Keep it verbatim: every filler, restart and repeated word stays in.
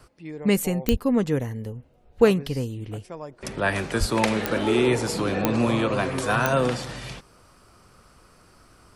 Me sentí como llorando. Fue increíble. La gente estuvo muy feliz, estuvimos muy organizados.